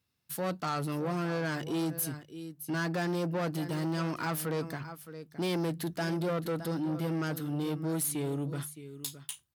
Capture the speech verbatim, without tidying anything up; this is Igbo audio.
four thousand one hundred eighty na-aga n'ebe ọdịda anyanwụ Afrịka, na-emetụta ndị ọtụtụ ndị mmadụ n'ebe o si eruba.